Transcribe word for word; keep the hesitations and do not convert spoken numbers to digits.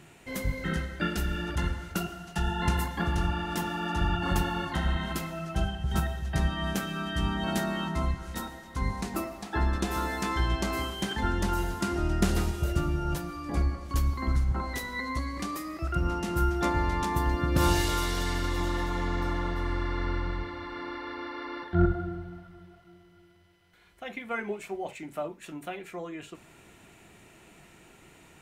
Thank you very much for watching, folks, and thanks for all your support.